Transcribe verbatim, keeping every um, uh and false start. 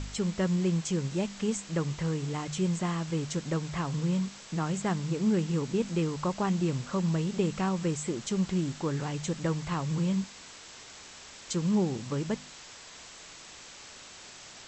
Trung tâm linh trưởng Yekis đồng thời là chuyên gia về chuột đồng thảo nguyên, nói rằng những người hiểu biết đều có quan điểm không mấy đề cao về sự trung thủy của loài chuột đồng thảo nguyên. Chúng ngủ với bất